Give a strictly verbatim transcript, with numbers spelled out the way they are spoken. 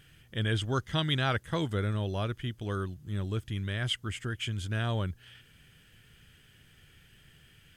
And as we're coming out of COVID, I know a lot of people are, you know, lifting mask restrictions now, and